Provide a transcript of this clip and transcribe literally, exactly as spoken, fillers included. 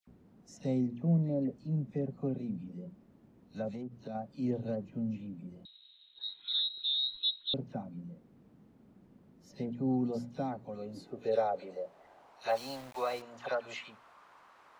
Sei il tunnel impercorribile, la vetta irraggiungibile, portabile. Sei tu l'ostacolo insuperabile, la lingua intraducibile.